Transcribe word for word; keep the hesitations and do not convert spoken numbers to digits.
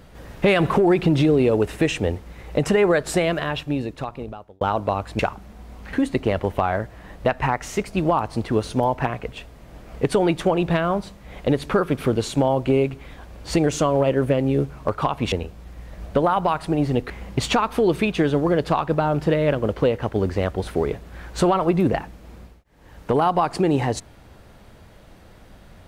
Hey, I'm Corey Congilio with Fishman, and today we're at Sam Ash Music talking about the Loudbox Shop, acoustic amplifier that packs sixty watts into a small package. It's only twenty pounds, and it's perfect for the small gig, singer-songwriter venue, or coffee shop. The Loudbox Mini is chock full of features, and we're going to talk about them today, and I'm going to play a couple examples for you. So why don't we do that? The Loudbox Mini has